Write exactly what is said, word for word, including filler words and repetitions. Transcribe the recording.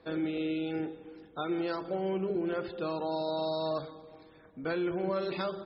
أم يقولون افتراه بل هو الحق